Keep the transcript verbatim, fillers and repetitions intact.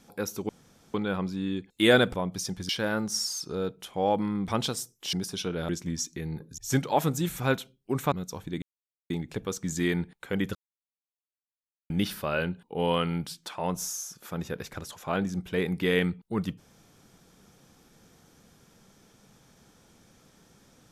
Erste Runde haben sie eher eine, war ein bisschen Chance, äh, Torben, Punchers, optimistischer der Grizzlies in, sind offensiv halt unfassbar, jetzt auch wieder gegen die Clippers gesehen, können die nicht fallen und Towns fand ich halt echt katastrophal in diesem Play-in-Game und die